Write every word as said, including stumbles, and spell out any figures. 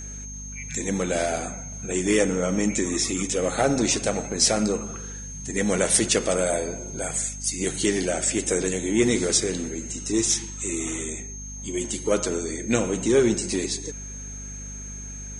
tenemos la, la idea nuevamente de seguir trabajando y ya estamos pensando, tenemos la fecha para, la, si Dios quiere, la fiesta del año que viene, que va a ser el veintitrés eh, y veinticuatro de, no, veintidós y veintitrés.